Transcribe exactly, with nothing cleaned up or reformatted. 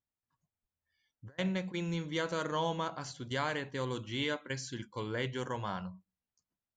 Venne quindi inviato a Roma a studiare teologia presso il Collegio Romano.